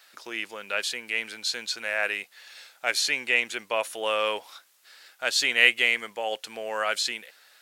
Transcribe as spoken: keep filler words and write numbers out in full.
Cleveland. I've seen games in Cincinnati. I've seen games in Buffalo. I've seen a game in Baltimore. I've seen